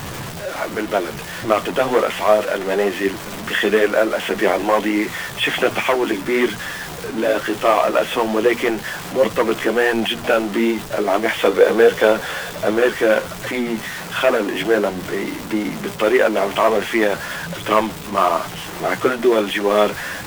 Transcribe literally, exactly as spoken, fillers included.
بالبلد. مع تدهور أسعار المنازل بخلال الأسابيع الماضية شفنا تحول كبير لقطاع الأسهم، ولكن مرتبط كمان جدا باللي عم يحصل بأمريكا. أمريكا في خلل إجمالا بالطريقة اللي عم يتعامل فيها ترامب مع مع كل دول الجوار.